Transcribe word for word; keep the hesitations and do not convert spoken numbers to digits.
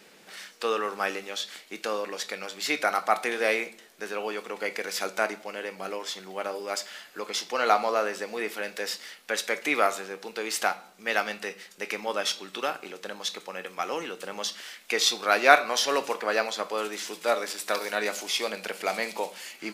todos los madrileños y todos los que nos visitan. A partir de ahí, desde luego yo creo que hay que resaltar y poner en valor, sin lugar a dudas, lo que supone la moda desde muy diferentes perspectivas, desde el punto de vista meramente de que moda es cultura, y lo tenemos que poner en valor y lo tenemos que subrayar, no solo porque vayamos a poder disfrutar de esa extraordinaria fusión entre flamenco y